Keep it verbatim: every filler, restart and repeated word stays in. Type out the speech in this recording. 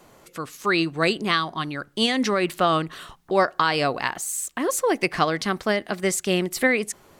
for free right now on your Android phone or iOS. I also like the color template of this game. It's very, it's